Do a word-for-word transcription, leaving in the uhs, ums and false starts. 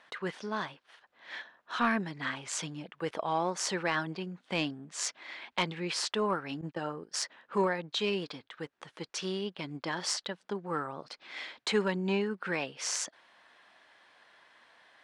with life, harmonizing it with all surrounding things and restoring those who are jaded with the fatigue and dust of the world to a new grace.